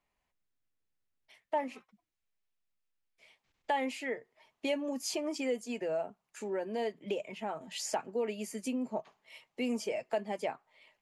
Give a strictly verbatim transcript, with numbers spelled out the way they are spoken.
但是但是边牧清晰的记得主人的脸上闪过了一丝惊恐，并且跟他讲，